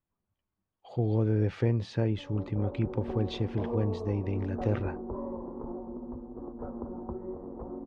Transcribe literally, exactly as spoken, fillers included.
Jugó de defensa y su último equipo fue el Sheffield Wednesday de Inglaterra.